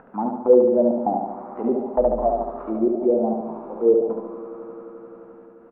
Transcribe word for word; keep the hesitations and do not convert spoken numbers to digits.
మనపై కనుక తెలుసుకోవడం కోసం ఈ వీడియోను ఉపయోగించండి.